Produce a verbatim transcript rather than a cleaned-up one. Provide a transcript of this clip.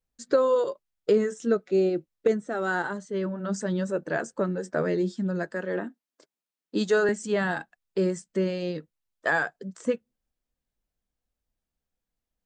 Esto es lo que pensaba hace unos años atrás, cuando estaba eligiendo la carrera, y yo decía, este, ah, sé